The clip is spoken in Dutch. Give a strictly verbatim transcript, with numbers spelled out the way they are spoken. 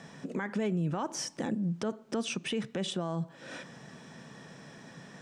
Maar ik weet niet wat. Nou, dat, dat is op zich best wel